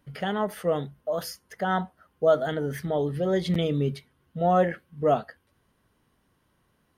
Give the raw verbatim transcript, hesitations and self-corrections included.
A canal from Oostkamp was another small village named Moerbroek.